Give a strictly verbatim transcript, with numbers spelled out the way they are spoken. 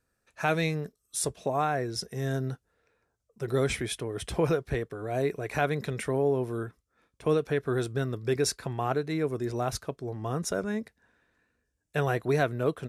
having supplies in the grocery stores, toilet paper, right? Like having control over toilet paper has been the biggest commodity over these last couple of months, I think. And like we have no